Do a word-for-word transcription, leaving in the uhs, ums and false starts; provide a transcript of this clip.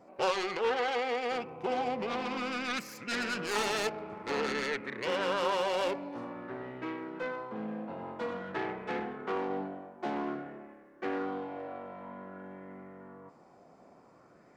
Полету мысли нет преград.